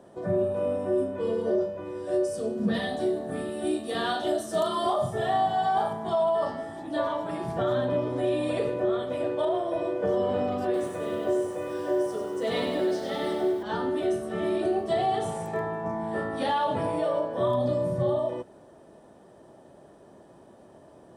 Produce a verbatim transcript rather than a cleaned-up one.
So when did we get so fearful? Now we finally find the old voices. So take a chance and we sing this. Yeah, we are wonderful.